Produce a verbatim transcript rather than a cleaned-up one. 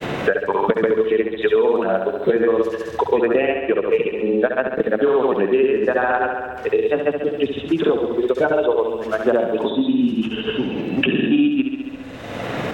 Cioè, con quello che leziona, con quello, come esempio, che in tante occasioni vede da è sempre gestito in questo caso in maniera così